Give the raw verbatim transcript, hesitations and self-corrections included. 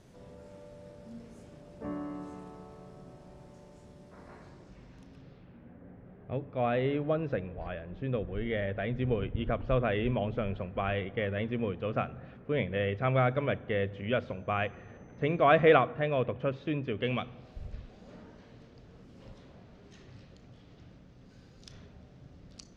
好，各位溫城華人宣道會嘅弟兄姊妹，以及收睇網上崇拜嘅弟兄姊妹，早晨，歡迎你哋參加今日嘅主日崇拜。請各位起立，聽我讀出宣召經文。